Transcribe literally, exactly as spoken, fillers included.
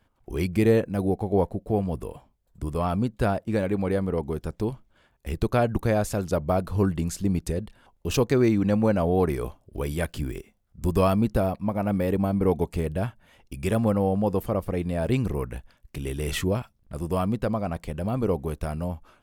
Wĩingĩre na guoko gwaku kwa ũmotho. Thutha wa mita igana rĩmwe rĩa mĩrongo ĩtatũ, hĩtũka nduka ya Salzburg Holdings Limited, ucoke wĩyune mwena wa ũrĩo wa Iyaki Way. Thutha wa mita magana merĩ ma mĩrongo kenda, ingĩra mwena wa ũmotho barabara-inĩ ya Ring Road, Kileleshwa, na thutha wa mita magana kenda ma mĩrongo ĩtano,